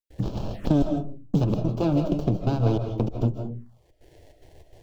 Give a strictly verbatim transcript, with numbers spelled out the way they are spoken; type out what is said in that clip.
คืออย่างที่แก้วนี่คิดถึงมากเลย